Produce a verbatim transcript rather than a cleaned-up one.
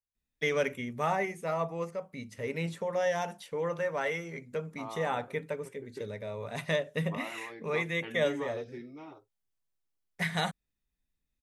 Liver की भाई साहब, वो उसका पीछा ही नहीं छोड़ा यार। छोड़ दे भाई, एकदम पीछे हाँ आखिर तक उसके पीछे लगा हुआ है। भाई वो वही एकदम देख के एंडिंग हंसी आ वाला रही थी। सीन ना।